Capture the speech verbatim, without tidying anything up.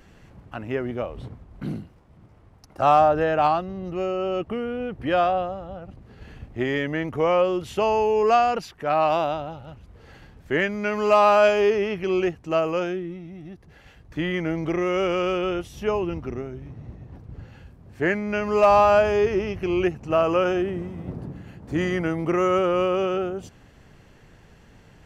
And here he goes. Það andvöku bjart, himinn kvöld sólar skart, finnum læk litla laut, tínum grös, sjóðum graut. Finnum læk litla laut, tínum grös.